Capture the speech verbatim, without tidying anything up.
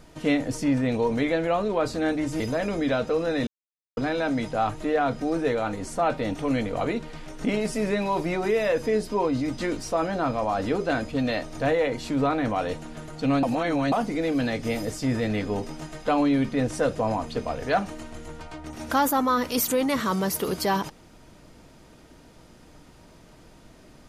ခင်းအစီအစဉ်ကိုအမေရိကန်ပြည်ထောင်စုဝါရှင်တန် ဒီ စီ လိုင်းနိုမီတာသုံး၄လိုင်းလံမီတာone ninetyကနေစတင်ထုတ်လွှင့်နေပါပြီ။ဒီအစီအစဉ်ကို ဗွီအိုအေ ရဲ့ Facebook YouTube စာမျက်နှာကပါရုပ်သံအဖြစ်နဲ့တိုက်ရိုက်ရှုစားနိုင်ပါတယ်။ကျွန်တော်မောင်ရင်ဝိုင်းဒီကနေ့မနက်ခင်းအစီအစဉ်တွေကိုတာဝန်ယူတင်ဆက်သွားမှာဖြစ်ပါတယ်ဗျာ။ဂါဇာမှာအစ္စရေးနဲ့ဟာမတ်စ်တို့အကြား